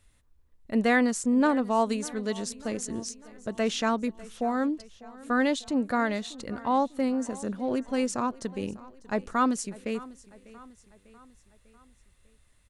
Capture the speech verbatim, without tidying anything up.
And there is none of all these religious places, but they shall be performed, furnished and garnished in all things as an holy place ought to be. I promise you faith.